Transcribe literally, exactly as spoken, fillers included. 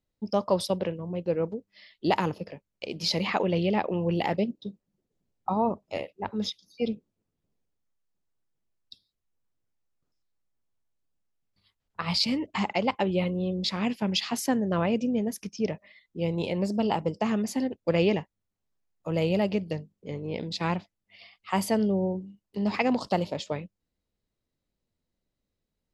طاقة وصبر ان هم يجربوا. لا على فكرة دي شريحة قليلة واللي قابلته. اه آه، لا مش كتير. عشان ه- لا يعني مش عارفة، مش حاسة ان النوعية دي من الناس كتيرة. يعني النسبة اللي قابلتها مثلا قليلة، قليلة جدا، يعني مش عارفة. حاسة انه انه حاجة مختلفة شوية.